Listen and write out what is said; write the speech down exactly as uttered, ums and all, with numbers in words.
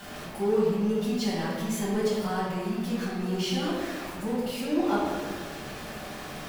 कोहिनूर की चालाकी समझ आ गई कि हमेशा वो क्यों अब